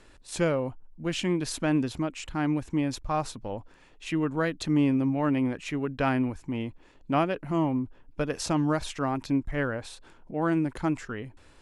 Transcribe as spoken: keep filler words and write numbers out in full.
So, wishing to spend as much time with me as possible, she would write to me in the morning that she would dine with me, not at home, but at some restaurant in Paris, or in the country.